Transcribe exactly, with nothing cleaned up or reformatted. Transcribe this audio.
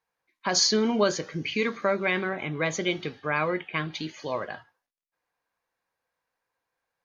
Hassoun was a computer programmer and resident of Broward County, Florida.